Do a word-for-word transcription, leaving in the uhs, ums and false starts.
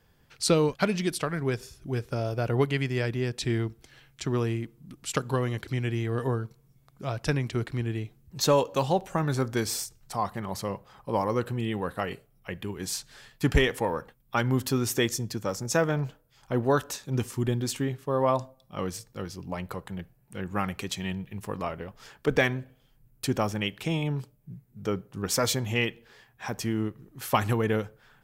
So how did you get started with with uh, that, or what gave you the idea to to really start growing a community or, or uh, tending to a community? So the whole premise of this talk, and also a lot of the community work I, I do, is to pay it forward. I moved to the States in two thousand seven. I worked in the food industry for a while. I was I was a line cook in a, I ran a kitchen in, in Fort Lauderdale. But then two thousand eight came, the recession hit, had to find a way to